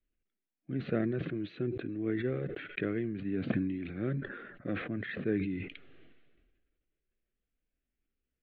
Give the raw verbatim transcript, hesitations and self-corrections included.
Win yesɛan tasemsant n waya, ad d-fkeɣ imedyaten yelhan ɣef wannect-agi.